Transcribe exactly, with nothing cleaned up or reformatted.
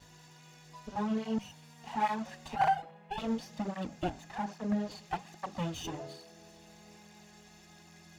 Longleaf Healthcare aims to meet its customers' expectations.